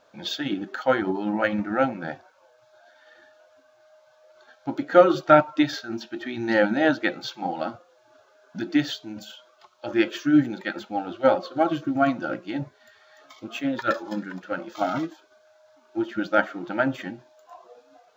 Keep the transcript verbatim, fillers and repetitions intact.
You can see the coil will wind around there. But because that distance between there and there is getting smaller, the distance of the extrusion is getting smaller as well. So if I just rewind that again, we'll change that to one hundred twenty-five, which was the actual dimension.